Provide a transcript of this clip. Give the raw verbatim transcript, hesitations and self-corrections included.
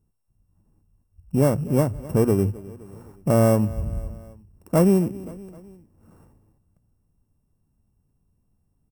Yeah, yeah, totally. Um, I mean,